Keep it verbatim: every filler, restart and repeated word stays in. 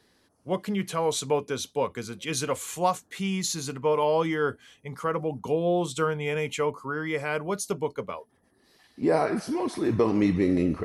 What can you tell us about this book? Is it is it a fluff piece? Is it about all your incredible goals during the N H L career you had? What's the book about? Yeah, it's mostly about me being